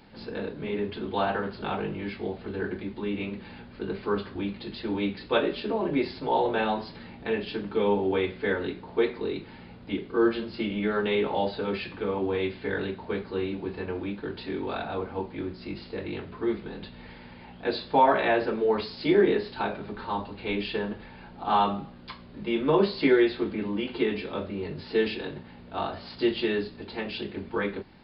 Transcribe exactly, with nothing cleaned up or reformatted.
It's made into the bladder. It's not unusual for there to be bleeding for the first week to two weeks, but it should only be small amounts and it should go away fairly quickly. The urgency to urinate also should go away fairly quickly. Within a week or two, uh, I would hope you would see steady improvement. As far as a more serious type of a complication, um, the most serious would be leakage of the incision. Uh, stitches potentially could break a